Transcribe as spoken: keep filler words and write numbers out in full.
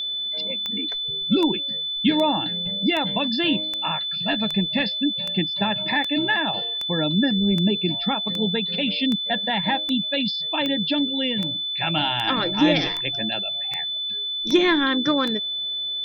technique. Louie, you're on. Yeah, Bugsy, our clever contestant can start packing now for a memory-making tropical vacation at the Happy Face Spider Jungle Inn. Come on, oh, yeah. Time to pick another panel. Yeah, I'm going to...